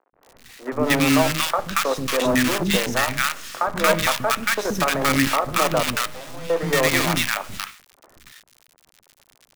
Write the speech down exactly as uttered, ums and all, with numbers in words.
自分の価値としての人生が神を語り継ぐためにあるのだと思えるようになった。